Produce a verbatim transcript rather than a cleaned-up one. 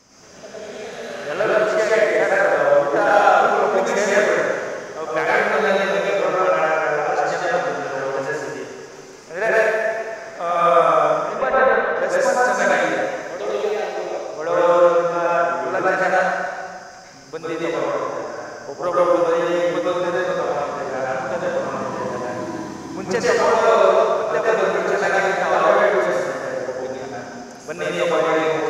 ಮುಂಚೆ